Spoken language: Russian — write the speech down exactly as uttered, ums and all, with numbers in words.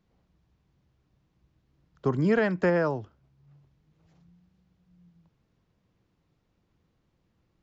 турнир эн тэ эл